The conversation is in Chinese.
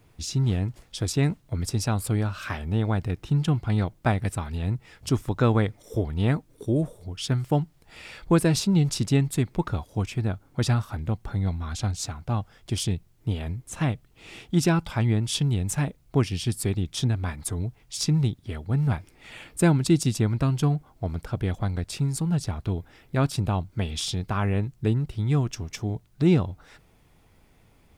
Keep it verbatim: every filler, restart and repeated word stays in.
新年，首先我们先向所有海内外的听众朋友拜个早年，祝福各位虎年虎虎生风。不过在新年期间最不可或缺的，我想很多朋友马上想到就是年菜。一家团圆吃年菜，不只是嘴里吃的满足，心里也温暖。在我们这期节目当中，我们特别换个轻松的角度，邀请到美食达人林廷佑主厨 Leo